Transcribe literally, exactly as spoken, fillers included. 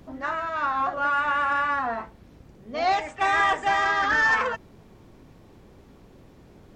Знала, не сказала.